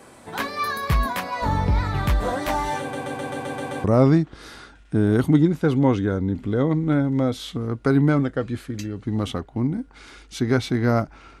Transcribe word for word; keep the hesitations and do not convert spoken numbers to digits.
Βράδυ. Ε, έχουμε γίνει θεσμός, Γιάννη, πλέον. Ε, μας ε, περιμένουν κάποιοι φίλοι οι οποίοι μας ακούνε. Σιγά σιγά